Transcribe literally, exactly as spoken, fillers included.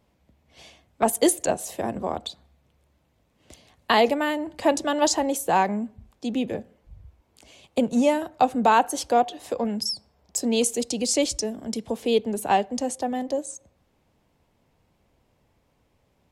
Was ist das für ein Wort? Allgemein könnte man wahrscheinlich sagen, die Bibel. In ihr offenbart sich Gott für uns, zunächst durch die Geschichte und die Propheten des Alten Testamentes,